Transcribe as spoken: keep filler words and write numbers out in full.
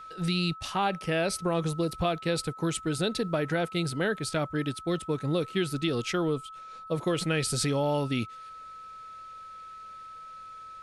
The podcast, the Broncos Blitz podcast, of course, presented by DraftKings, America's top-rated sportsbook. And look, here's the deal. It sure was, of course, nice to see all the